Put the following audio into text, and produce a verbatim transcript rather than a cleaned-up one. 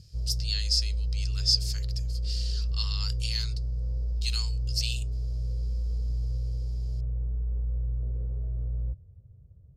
the I S A will be less effective. Uh, and, you know, the